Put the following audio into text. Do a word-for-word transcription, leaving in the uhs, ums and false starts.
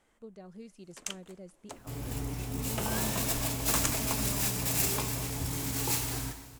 Dalhousie described it as the